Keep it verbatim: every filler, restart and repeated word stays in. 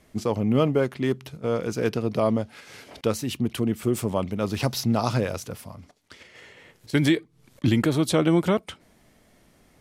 auch in Nürnberg lebt, äh, als ältere Dame, dass ich mit Toni Pfüll verwandt bin. Also ich habe es nachher erst erfahren. Sind Sie linker Sozialdemokrat?